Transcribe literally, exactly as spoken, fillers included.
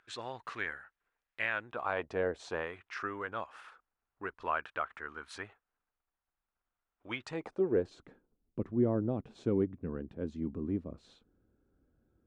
is all clear, and I dare say true enough," replied Doctor Livesey. "We take the risk, but we are not so ignorant as you believe us.